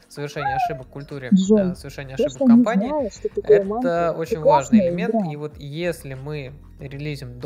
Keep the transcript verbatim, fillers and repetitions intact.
совершение ошибок в культуре, Джон, совершение ошибок в компании, это очень важный элемент. И вот если мы релизим